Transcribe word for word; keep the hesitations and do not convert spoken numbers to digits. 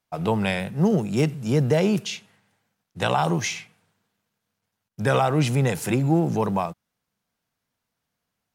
Dom'le, nu, e, e de aici, de la ruși. De la ruși vine frigul, vorba